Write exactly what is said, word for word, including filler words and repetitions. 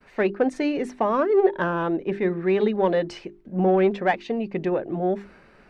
frequency is fine. Um, if you really wanted more interaction, you could do it more